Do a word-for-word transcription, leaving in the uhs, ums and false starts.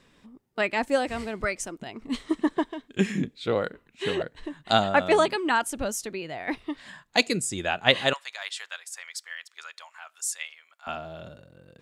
Like, I feel like I'm going to break something. Sure, sure. Um, I feel like I'm not supposed to be there. I can see that. I, I don't think I shared that same experience because I don't have the same uh,